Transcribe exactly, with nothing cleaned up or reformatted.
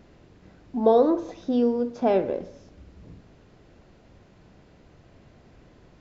Monk's Hill Terrace